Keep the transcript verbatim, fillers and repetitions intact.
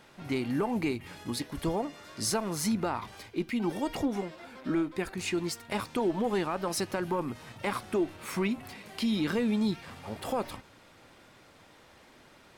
des Languet. Nous écouterons Zanzibar. Et puis nous retrouvons le percussionniste Erto Moreira dans cet album Erto Free qui réunit entre autres